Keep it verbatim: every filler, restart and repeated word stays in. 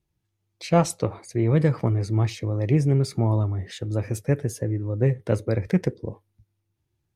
Часто свій одяг вони змащували різними смолами, щоб захиститися від води та зберегти тепло.